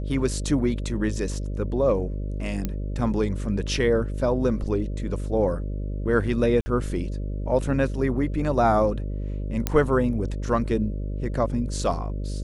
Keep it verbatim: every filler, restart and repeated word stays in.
He was too weak to resist the blow, and, tumbling from the chair, fell limply to the floor, where he lay at her feet, alternately weeping aloud and quivering with drunken, hiccoughing sobs.